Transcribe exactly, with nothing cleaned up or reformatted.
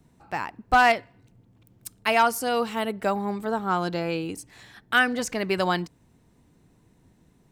that. But I also had to go home for the holidays. I'm just going to be the one